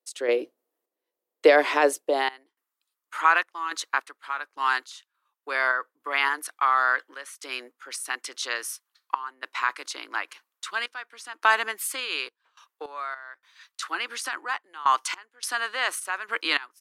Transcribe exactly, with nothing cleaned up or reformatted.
straight. There has been product launch after product launch where brands are listing percentages on the packaging, like twenty-five percent vitamin C or twenty percent retinol, ten percent of this, seven percent, you know,